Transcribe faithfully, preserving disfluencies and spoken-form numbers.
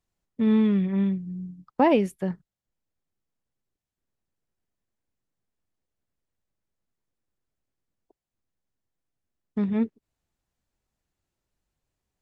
امم كويس ده. مهم.